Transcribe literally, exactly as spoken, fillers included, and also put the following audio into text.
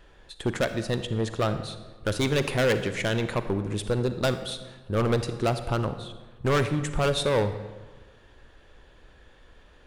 to attract the attention of his clients. Not even a carriage of shining copper with resplendent lamps and ornamented glass panels, nor a huge parasol